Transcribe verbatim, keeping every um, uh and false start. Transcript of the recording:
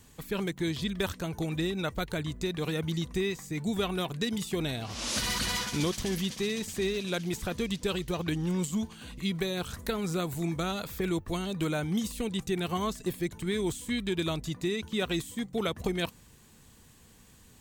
affirme que Gilbert Kankondé n'a pas qualité de réhabiliter ses gouverneurs démissionnaires. Notre invité, c'est l'administrateur du territoire de Nyunzu, Hubert Kanzavumba, fait le point de la mission d'itinérance effectuée au sud de l'entité qui a reçu pour la première fois